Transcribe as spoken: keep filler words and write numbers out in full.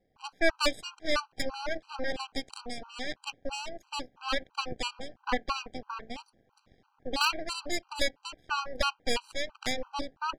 After isolating the non-hemolytic anemia, it means with blood containing autoantibodies. Blood will be collected from the patient and will put